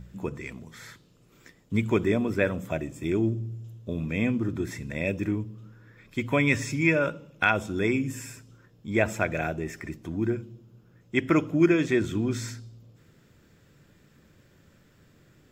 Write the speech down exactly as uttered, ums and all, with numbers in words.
Nicodemos. Nicodemos era um fariseu, um membro do Sinédrio, que conhecia as leis e a Sagrada Escritura e procura Jesus